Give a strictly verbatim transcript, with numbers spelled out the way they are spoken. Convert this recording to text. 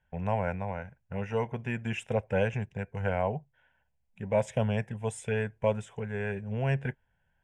Não é, não é. É um jogo de, de estratégia em tempo real, que basicamente você pode escolher um entre